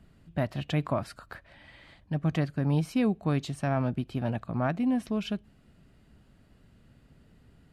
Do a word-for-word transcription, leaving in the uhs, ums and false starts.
Petra Čajkovskog. Na početku emisije, u kojoj će sa vama biti Ivana Komadina, slušati